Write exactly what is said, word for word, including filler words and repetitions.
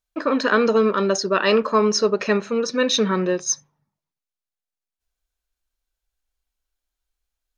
Ich denke unter anderem an das Übereinkommen zur Bekämpfung des Menschenhandels.